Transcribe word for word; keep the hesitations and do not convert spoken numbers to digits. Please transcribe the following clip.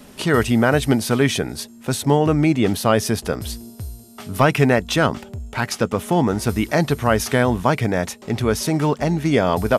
security management solutions for small and medium-sized systems. VicaNet Jump packs the performance of the enterprise-scale VicaNet into a single N V R with up